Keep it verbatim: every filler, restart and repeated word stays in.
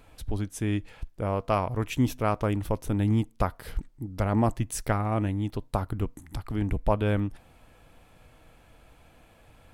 dispozici. Ta roční ztráta inflace není tak dramatická, není to tak do, takovým dopadem.